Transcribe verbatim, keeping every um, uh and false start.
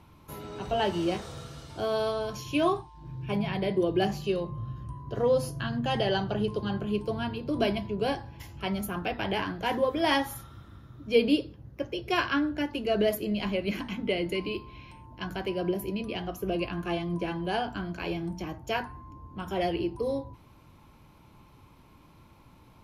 apalagi ya, uh, show hanya ada dua belas show. Terus angka dalam perhitungan-perhitungan itu banyak juga hanya sampai pada angka dua belas. Jadi ketika angka tiga belas ini akhirnya ada, jadi angka tiga belas ini dianggap sebagai angka yang janggal, angka yang cacat, maka dari itu